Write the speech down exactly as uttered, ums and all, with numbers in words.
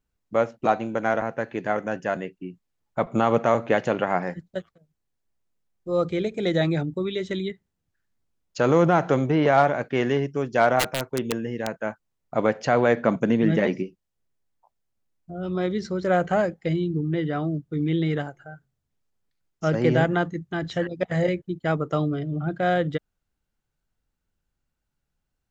बस प्लानिंग बना रहा था केदारनाथ जाने की। अपना बताओ क्या चल रहा है। अच्छा अच्छा। तो अकेले के ले जाएंगे, हमको भी ले चलिए। चलो ना तुम भी यार, अकेले ही तो जा रहा था, कोई मिल नहीं रहा था। अब अच्छा हुआ एक कंपनी मिल मैं भी जाएगी। हाँ, मैं भी सोच रहा था कहीं घूमने जाऊं, कोई मिल नहीं रहा था। और सही है। केदारनाथ इतना अच्छा जगह है कि क्या बताऊं मैं, वहाँ का